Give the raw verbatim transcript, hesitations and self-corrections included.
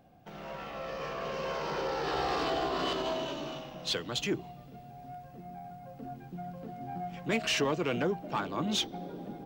So must you. Make sure there are no pylons